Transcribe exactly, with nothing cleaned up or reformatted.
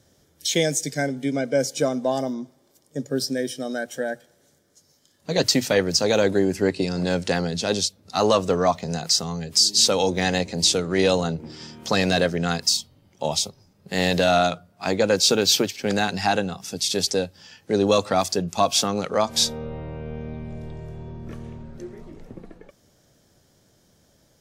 chance to kind of do my best John Bonham impersonation on that track. I got two favorites. I got to agree with Ricky on Nerve Damage. I just, I love the rock in that song. It's so organic and so real, and playing that every night's awesome. And uh, I got to sort of switch between that and Had Enough. It's just a really well-crafted pop song that rocks.